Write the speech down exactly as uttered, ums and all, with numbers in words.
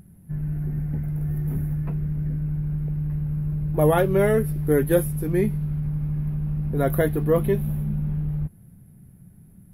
My right mirrors were adjusted to me, and I cracked the broken.